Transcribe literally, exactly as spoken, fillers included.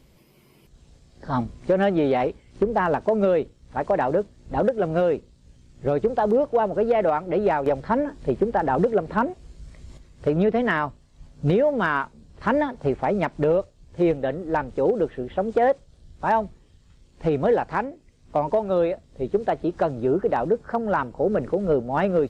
Không, cho nên vì vậy chúng ta là con người phải có đạo đức, đạo đức làm người. Rồi chúng ta bước qua một cái giai đoạn để vào dòng thánh thì chúng ta đạo đức làm thánh. Thì như thế nào? Nếu mà thánh thì phải nhập được thiền định, làm chủ được sự sống chết, phải không? Thì mới là thánh. Còn con người thì chúng ta chỉ cần giữ cái đạo đức không làm khổ mình khổ người, mọi người